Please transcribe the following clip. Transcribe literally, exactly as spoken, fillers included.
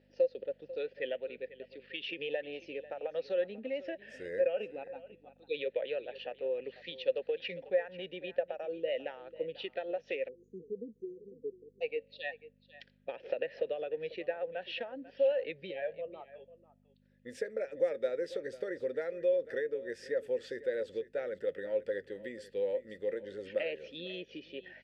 soprattutto se lavori per questi uffici milanesi che parlano solo in inglese, sì. Però riguarda anche il fatto che io poi ho lasciato l'ufficio dopo cinque anni di vita parallela, comicità alla sera, e che c'è, basta, adesso do alla comicità una chance e via, è mollato. Mi sembra, guarda, adesso che sto ricordando, credo che sia forse Italia's Got Talent la prima volta che ti ho visto, mi correggi se sbaglio. Eh sì, sì, sì.